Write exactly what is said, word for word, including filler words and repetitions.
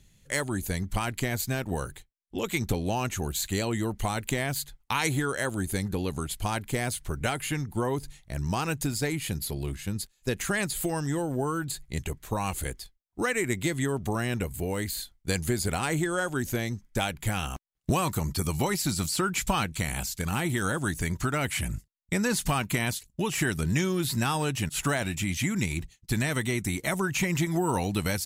Everything Podcast Network. Looking to launch or scale your podcast? I Hear Everything delivers podcast production, growth, and monetization solutions that transform your words into profit. Ready to give your brand a voice? Then visit I hear everything dot com. Welcome to the Voices of Search podcast, an I Hear Everything production. In this podcast, we'll share the news, knowledge, and strategies you need to navigate the ever-changing world of S E O.